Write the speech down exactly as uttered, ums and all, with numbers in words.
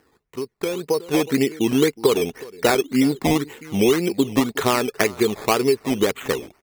প্রত্যয়নপত্রে তিনি উল্লেখ করেন তার ইউপির মঈন উদ্দিন খান একজন ফার্মেসি ব্যবসায়ী।